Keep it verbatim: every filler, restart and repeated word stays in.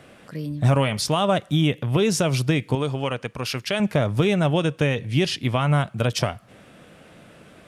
Україні. Героям слава. І ви завжди, коли говорите про Шевченка, ви наводите вірш Івана Драча.